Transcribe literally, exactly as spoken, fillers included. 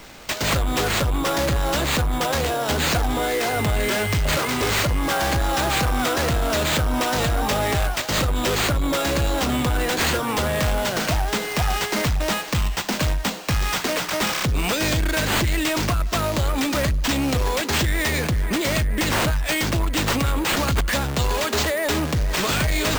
Небеса, и будет нам сладко очень. Твое